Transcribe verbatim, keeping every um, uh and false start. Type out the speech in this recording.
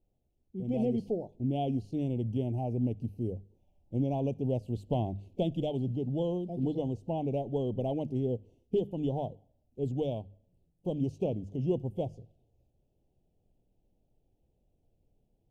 You've been here before. And now you're seeing it again. How does it make you feel? And then I'll let the rest respond. Thank you. That was a good word. Thank and we're going to respond to that word. But I want to hear, hear from your heart as well, from your studies, because you're a professor.